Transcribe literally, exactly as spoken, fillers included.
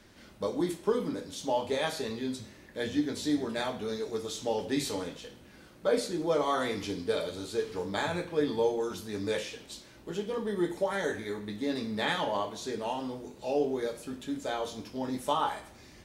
But we've proven it in small gas engines. As you can see, we're now doing it with a small diesel engine. Basically what our engine does is it dramatically lowers the emissions, which are going to be required here beginning now, obviously, and on the, all the way up through two thousand twenty-five.